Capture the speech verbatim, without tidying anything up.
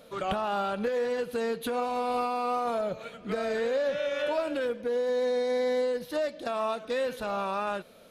उठाने से छोड़ गए उन बेश क्या के साथ